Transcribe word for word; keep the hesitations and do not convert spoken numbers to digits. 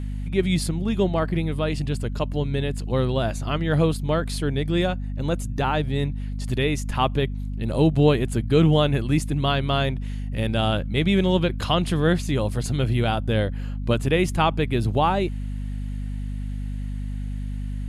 to give you some legal marketing advice in just a couple of minutes or less. I'm your host, Mark Cerniglia, and let's dive in to today's topic. And oh boy, it's a good one, at least in my mind, and uh, maybe even a little bit controversial for some of you out there. But today's topic is why